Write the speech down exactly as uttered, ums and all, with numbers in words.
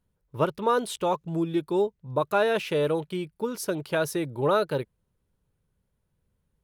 वर्तमान स्टॉक मूल्य को बकाया शेयरों की कुल संख्या से गुणा करके